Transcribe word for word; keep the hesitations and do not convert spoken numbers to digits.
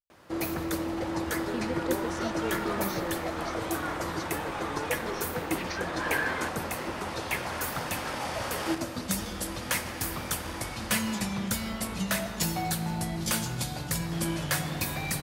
He lifted the secret candle.